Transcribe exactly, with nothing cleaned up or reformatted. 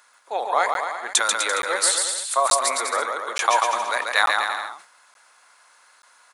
All right, return the ogress, fastening the rope which Halfman let down.